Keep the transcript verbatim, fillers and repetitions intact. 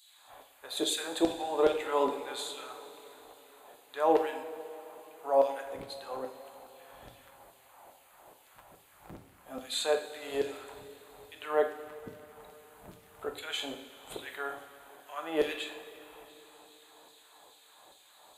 That's just seventy-two hole that I drilled in this uh, Delrin rod. I think it's Delrin. And I set the uh, indirect percussion flicker on the edge.